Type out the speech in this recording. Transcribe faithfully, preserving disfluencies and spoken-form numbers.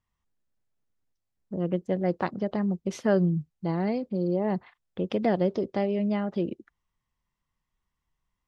Rồi được rồi, lại tặng cho tao một cái sừng đấy thì á, cái cái đợt đấy tụi tao yêu nhau thì